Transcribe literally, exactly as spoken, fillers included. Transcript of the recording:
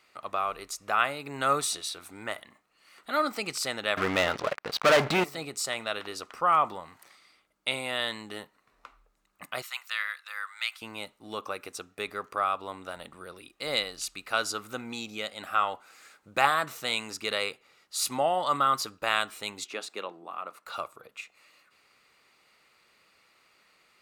about its diagnosis of men. And I don't think it's saying that every man's like this, but I do think it's saying that it is a problem. And I think they're they're making it look like it's a bigger problem than it really is because of the media and how bad things get a small amounts of bad things just get a lot of coverage.